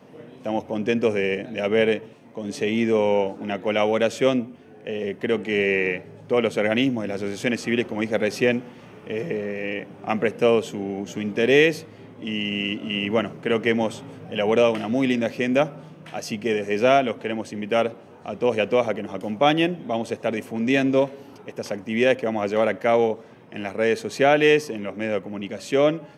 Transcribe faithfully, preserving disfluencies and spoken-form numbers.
Estamos contentos de, de haber conseguido una colaboración. Eh, creo que todos los organismos y las asociaciones civiles, como dije recién, eh, han prestado su, su interés y, y bueno, creo que hemos elaborado una muy linda agenda, así que desde ya los queremos invitar a todos y a todas a que nos acompañen. Vamos a estar difundiendo estas actividades que vamos a llevar a cabo en las redes sociales, en los medios de comunicación.